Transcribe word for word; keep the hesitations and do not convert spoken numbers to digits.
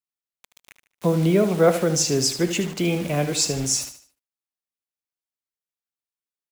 O'Neill references Richard Dean Anderson's